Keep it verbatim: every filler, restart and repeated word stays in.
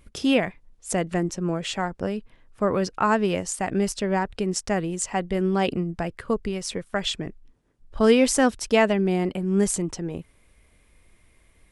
"Here," said Ventimore sharply, for it was obvious that Mister Rapkin's studies had been lightened by copious refreshment. "Pull yourself together, man, and listen to me."